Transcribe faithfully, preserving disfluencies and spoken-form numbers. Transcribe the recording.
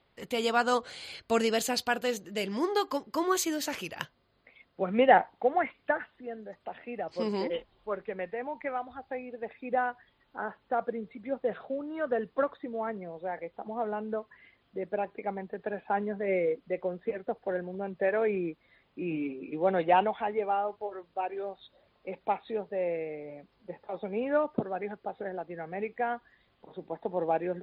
te ha llevado por diversas partes del mundo. ¿Cómo, cómo ha sido esa gira? Pues mira, ¿cómo está siendo esta gira? Porque, uh-huh. porque me temo que vamos a seguir de gira hasta principios de junio del próximo año. O sea, que estamos hablando de prácticamente tres años de, de conciertos por el mundo entero y, y, y bueno, ya nos ha llevado por varios espacios de, de Estados Unidos, por varios espacios de Latinoamérica, por supuesto por varios